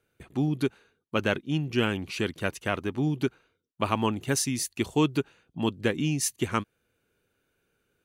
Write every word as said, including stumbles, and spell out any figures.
بود و در این جنگ شرکت کرده بود و همان کسی است که خود مدعی است که هم